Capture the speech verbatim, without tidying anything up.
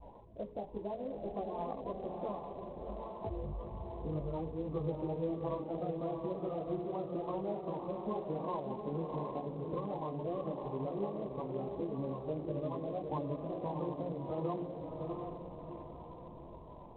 Esta ciudad es para protección. Los grandes de Clarín fueron haciendo las últimas semanas objeto de robo. Se registró la madrugada del viernes sobre las seis menos veinte de la mañana cuando tres hombres entraron